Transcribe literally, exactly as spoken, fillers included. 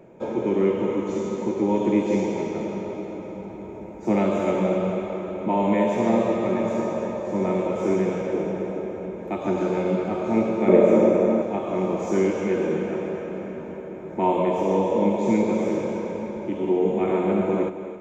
그도를 고부치 고두어들이 징후한다. 선한 사람은 마음에 선한 곳간에서 선한 것을 내놓고 악한 자는 악한 곳간에서 악한 것을 내놓는다. 마음에서 멈추는 것을 입으로 말하는 것이다.